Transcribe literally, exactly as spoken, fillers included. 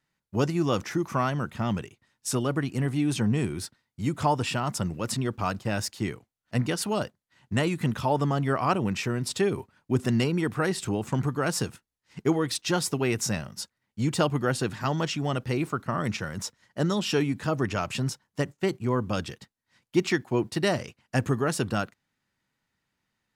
Whether you love true crime or comedy, celebrity interviews or news, you call the shots on what's in your podcast queue. And guess what? Now you can call them on your auto insurance too, with the Name Your Price tool from Progressive. It works just the way it sounds. You tell Progressive how much you want to pay for car insurance, and they'll show you coverage options that fit your budget. Get your quote today at progressive dot com.